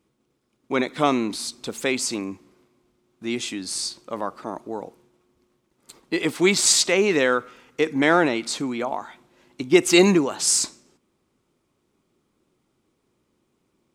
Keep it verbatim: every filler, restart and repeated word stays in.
when it comes to facing the issues of our current world. If we stay there, it marinates who we are. It gets into us.